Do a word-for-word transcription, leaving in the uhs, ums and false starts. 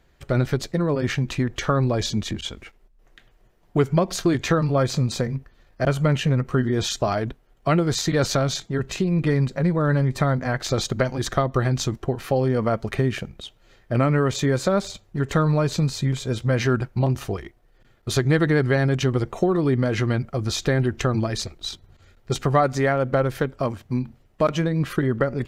benefits in relation to term license usage. With monthly term licensing, as mentioned in a previous slide, under the C S S, your team gains anywhere and anytime access to Bentley's comprehensive portfolio of applications. And under a C S S, your term license use is measured monthly, a significant advantage over the quarterly measurement of the standard term license. This provides the added benefit of budgeting for your Bentley